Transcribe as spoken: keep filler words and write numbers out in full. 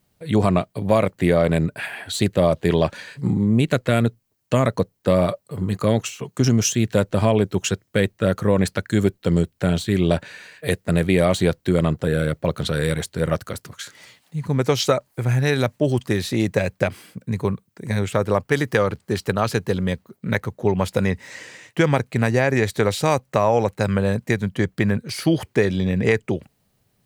Juhana Vartiainen sitaatilla. Mitä tämä nyt tarkoittaa, Mika, onko kysymys siitä, että hallitukset peittää kroonista kyvyttömyyttään sillä, että ne vie asiat työnantaja- ja palkansaajajärjestöjen ratkaistavaksi? Niin kuin me tuossa vähän edellä puhuttiin siitä, että niin kun, jos ajatellaan peliteoreettisten asetelmien näkökulmasta, niin työmarkkinajärjestöillä saattaa olla tämmöinen tietyn tyyppinen suhteellinen etu